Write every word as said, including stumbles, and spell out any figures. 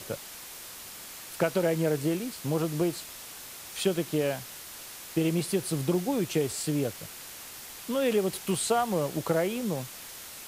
в которой они родились, может быть, все-таки переместиться в другую часть света, ну или вот в ту самую Украину,